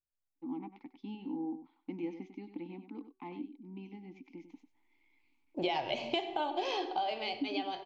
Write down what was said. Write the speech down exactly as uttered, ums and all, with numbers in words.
Semana por aquí o en días festivos, por ejemplo, hay miles de ciclistas. Ya veo. Hoy me, me llama,